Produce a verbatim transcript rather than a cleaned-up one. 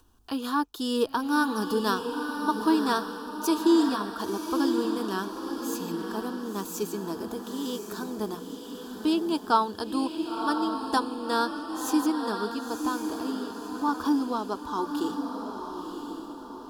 ꯑꯩꯍꯥꯛꯀꯤ ꯑꯉꯥꯡ ꯑꯗꯨꯅ ꯃꯈꯣꯏꯅ ꯆꯍꯤ ꯌꯥꯝꯈꯠꯂꯛꯄꯒ ꯂꯣꯏꯅꯅ ꯁꯦꯜ ꯀꯔꯝꯅ ꯁꯤꯖꯤꯟꯅꯒꯗꯒꯦ ꯈꯪꯗꯅ ꯕꯦꯡꯛ ꯑꯦꯀꯥꯎꯟꯠ ꯑꯗꯨ ꯃꯅꯤꯡ ꯇꯝꯅ ꯁꯤꯖꯤꯟꯅꯕꯒꯤ ꯃꯇꯥꯡꯗ ꯑꯩ ꯋꯥꯈꯜ ꯋꯥꯕ ꯐꯥꯎꯈꯤ ꯫